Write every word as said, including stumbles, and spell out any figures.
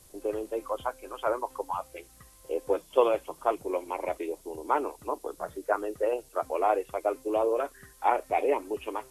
Evidentemente hay cosas que no sabemos cómo hacen eh, pues todos estos cálculos más rápidos que un humano, ¿no? Pues básicamente es extrapolar esa calculadora a tareas mucho más